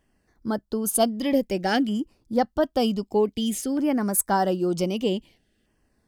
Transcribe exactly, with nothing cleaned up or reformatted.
ಮತ್ತು ಸದೃಢತೆಗಾಗಿ ಎಪ್ಪತ್ತೈದು ಕೋಟಿ ಸೂರ್ಯನಮಸ್ಕಾರ ಯೋಜನೆಗೆ